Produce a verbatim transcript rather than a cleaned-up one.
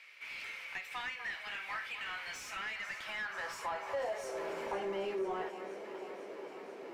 I find that when I'm working on the side of a canvas like this, I may want